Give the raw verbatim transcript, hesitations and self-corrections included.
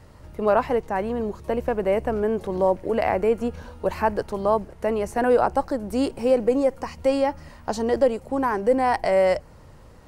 في مراحل التعليم المختلفة بداية من طلاب أولى إعدادي ولحد طلاب تانية ثانوي، وأعتقد دي هي البنية التحتية عشان نقدر يكون عندنا